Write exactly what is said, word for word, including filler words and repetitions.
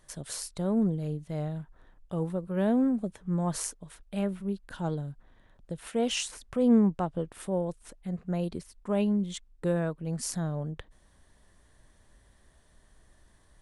of stone lay there, overgrown with moss of every color. The fresh spring bubbled forth and made a strange gurgling sound.